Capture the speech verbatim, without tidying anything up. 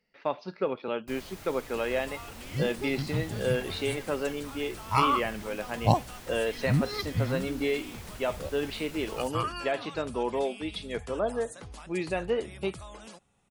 Şeffaflıkla bakıyorlar, dürüstlükle bakıyorlar. Yani, eee, birisinin, eee, şeyini kazanayım diye değil yani böyle, hani, eee, sempatisini kazanayım diye yaptıkları bir şey değil. Onu gerçekten doğru olduğu için yapıyorlar ve bu yüzden de pek